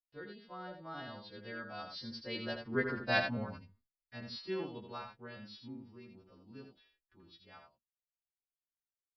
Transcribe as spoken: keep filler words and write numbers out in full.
thirty-five miles or thereabouts since they left Rickard that morning. And still the black ran smoothly with a lilt to his gallop.